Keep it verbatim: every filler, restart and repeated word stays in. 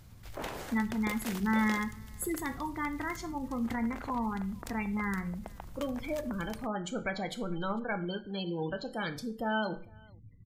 นำธนาสีมาสื่อสารองค์การราชมงคลพระนครรายงานกรุงเทพมหานครชวนประชาชนน้อมรำลึกในหลวงรัชกาลที่เก้า